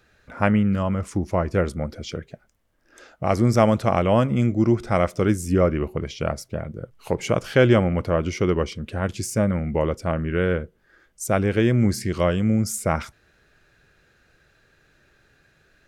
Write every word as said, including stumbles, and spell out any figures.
همین نام فو فایترز منتشر کرد و از اون زمان تا الان این گروه طرفدار زیادی به خودش جذب کرده. خب شاید خیلی هم متوجه شده باشیم که هرچی سنمون بالاتر میره سلیقه موسیقاییمون سخت